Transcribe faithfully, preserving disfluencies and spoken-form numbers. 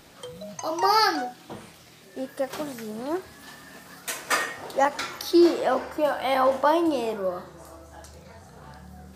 Ô, oh, mano. E aqui é a cozinha. E aqui é o, que, é o banheiro, ó.